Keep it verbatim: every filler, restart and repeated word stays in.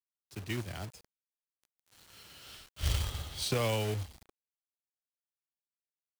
to do that. So